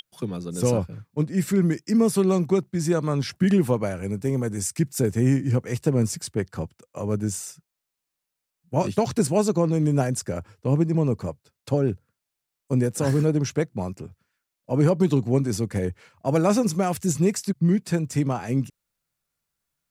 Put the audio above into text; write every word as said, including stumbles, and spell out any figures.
Auch immer so eine so. Sache. Und ich fühle mich immer so lang gut, bis ich an meinen Spiegel vorbeirenne. Und denke mir, das gibt's nicht. Hey, ich habe echt einmal ein Sixpack gehabt. Aber das war, doch, das war sogar noch in den neunziger. Da habe ich ihn immer noch gehabt. Toll. Und jetzt auch wieder dem Speckmantel. Aber ich habe mich dran gewohnt, ist okay. Aber lass uns mal auf das nächste Mythenthema eingehen.